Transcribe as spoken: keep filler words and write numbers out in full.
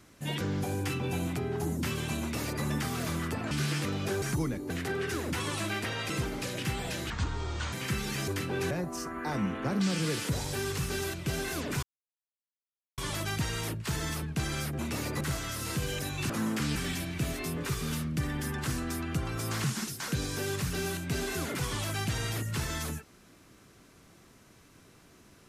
Connecta. Pets amb Carme Reversa.